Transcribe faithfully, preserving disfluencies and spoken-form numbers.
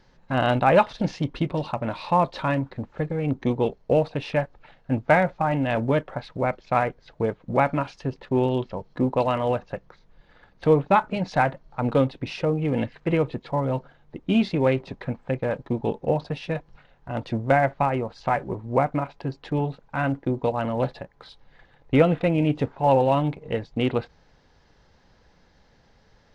And I often see people having a hard time configuring Google authorship and verifying their WordPress websites with Webmaster's Tools or Google Analytics. So with that being said, I'm going to be showing you in this video tutorial the easy way to configure Google authorship and to verify your site with Webmaster's Tools and Google Analytics. The only thing you need to follow along is needless